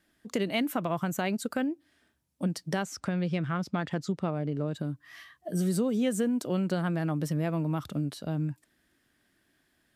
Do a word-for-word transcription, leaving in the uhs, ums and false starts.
den Endverbrauchern zeigen zu können. Und das können wir hier im Harmsmarkt halt super, weil die Leute sowieso hier sind und dann haben wir noch ein bisschen Werbung gemacht und ähm,